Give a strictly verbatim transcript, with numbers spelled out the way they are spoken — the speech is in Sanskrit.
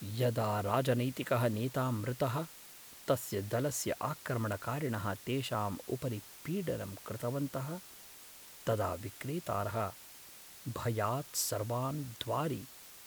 यदा राजनैतिकः नेता मृतः तस्य दलस्य आक्रमणकारिणः तेषाम् उपरि पीडनं कृतवन्तः तदा विक्रेतारः भयात् सर्वान् द्वारि